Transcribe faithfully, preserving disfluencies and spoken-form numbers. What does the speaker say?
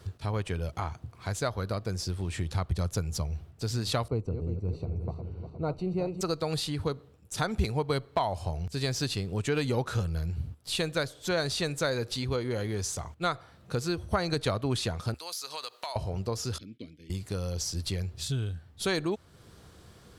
他会觉得啊，还是要回到邓师傅去，他比较正宗，这是消费者的一个想法。那今天这个东西会产品会不会爆红这件事情，我觉得有可能。现在虽然现在的机会越来越少，那可是换一个角度想，很多时候的爆红都是很短的一个时间，是，所以如